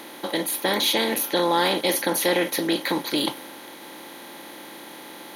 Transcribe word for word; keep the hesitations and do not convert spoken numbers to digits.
Of instantiations, the line is considered to be complete.